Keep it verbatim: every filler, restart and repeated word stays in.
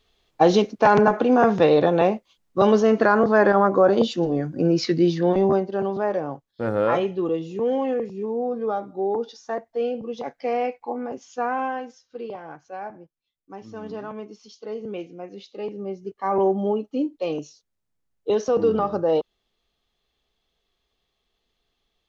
A gente está na primavera, né? Vamos entrar no verão agora em junho. Início de junho entra no verão. Aham. Aí dura junho, julho, agosto, setembro, já quer começar a esfriar, sabe? Mas são Uhum. geralmente esses três meses, mas os três meses de calor muito intenso. Eu sou do Uhum. Nordeste.